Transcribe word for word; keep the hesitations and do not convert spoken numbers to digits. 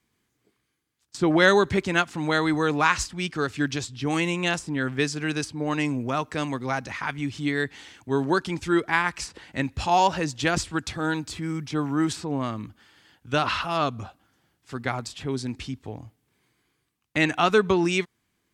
So where we're picking up from where we were last week, or if you're just joining us and you're a visitor this morning, welcome. We're glad to have you here. We're working through Acts, and Paul has just returned to Jerusalem, the hub for God's chosen people. And other believers